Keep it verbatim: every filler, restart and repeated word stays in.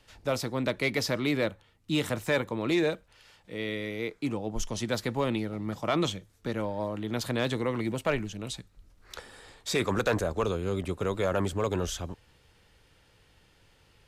darse cuenta que hay que ser líder y ejercer como líder. Eh, y luego pues cositas que pueden ir mejorándose, pero en líneas generales yo creo que el equipo es para ilusionarse. Sí, completamente de acuerdo. Yo, yo creo que ahora mismo lo que nos